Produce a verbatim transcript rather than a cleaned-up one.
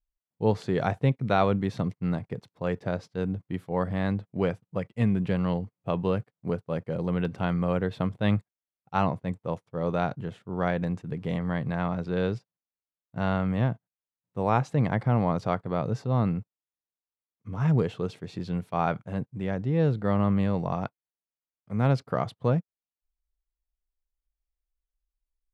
We'll see. I think that would be something that gets play tested beforehand with like in the general public with like a limited time mode or something. I don't think they'll throw that just right into the game right now as is. Um, yeah. The last thing I kind of want to talk about, this is on my wish list for season five, and the idea has grown on me a lot, and that is crossplay.